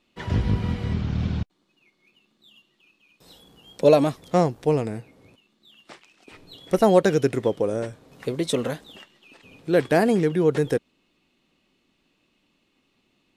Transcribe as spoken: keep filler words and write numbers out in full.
போகலாமா? ஆ போகலாண்ணே. இப்போ தான் ஓட்ட கற்றுட்ருப்பா போல. எப்படி சொல்கிற? இல்லை டேனிங்கில் எப்படி ஓட்டுன்னு தெரியல.